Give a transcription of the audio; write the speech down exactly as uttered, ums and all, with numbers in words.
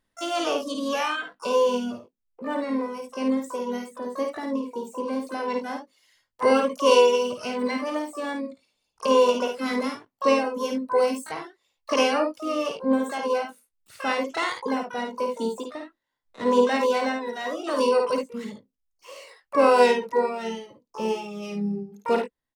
Sí, elegiría, eh, bueno, no, es que no sé, las cosas están difíciles, la verdad, porque en una relación, eh, lejana, pero bien puesta, creo que nos haría falta la parte física. A mí me haría, la verdad, y lo digo, pues, por por por, em, por